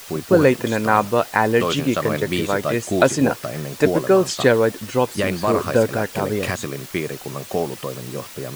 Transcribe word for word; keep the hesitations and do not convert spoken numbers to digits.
ꯑꯀꯣꯏꯕ ꯂꯩꯇꯅ ꯅꯥꯕ ꯑꯦꯂꯔꯖꯤꯒꯤ ꯀꯟꯖꯛꯇꯤꯚꯥꯏꯇꯤꯁ ꯑꯁꯤꯅ ꯇꯤꯄꯤꯀꯦꯜ ꯁ꯭ꯇꯦꯔꯣꯏꯗ ꯗ꯭ꯔꯣꯞꯁꯤꯡꯁꯨ ꯗꯔꯀꯥꯔ ꯇꯥꯕ ꯌꯥꯏ.